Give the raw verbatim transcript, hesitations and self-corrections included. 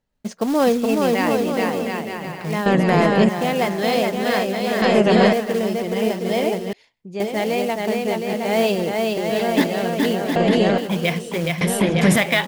Es como en general, la verdad es que a las nueve, a las nueve de televisión a las nueve, ya sale la canción de... Ya sé, ya sé. Pues acá